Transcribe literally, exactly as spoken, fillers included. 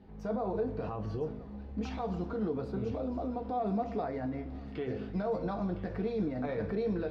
سبق وقلت حافظه؟ مش حافظه كله بس المطلع يعني كيف؟ نوع نوع من التكريم يعني أيه. تكريم